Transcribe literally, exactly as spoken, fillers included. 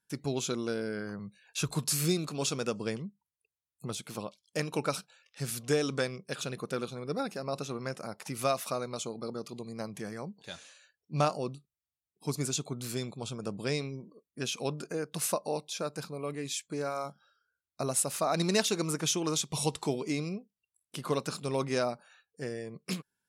סיפור של, שכותבים כמו שמדברים, מה שכבר אין כל כך הבדל בין איך שאני כותב לאיך שאני מדבר, כי אמרת שבאמת הכתיבה הפכה למשהו הרבה הרבה יותר דומיננטי היום. כן. מה עוד? חוץ מזה שכותבים כמו שמדברים, יש עוד uh, תופעות שהטכנולוגיה השפיעה על השפה. אני מניח שגם זה קשור לזה שפחות קוראים, כי כל הטכנולוגיה uh,